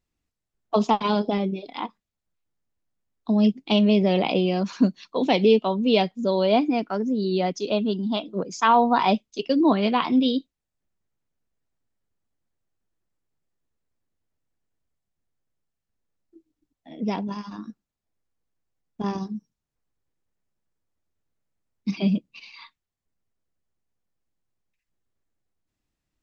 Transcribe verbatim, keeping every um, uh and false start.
Không sao, không sao gì đã. Ông ơi, em bây giờ lại ờ, cũng phải đi có việc rồi ấy, nên có gì ờ, chị em mình hẹn buổi sau vậy. Chị cứ ngồi với bạn đi. Dạ vâng, vâng.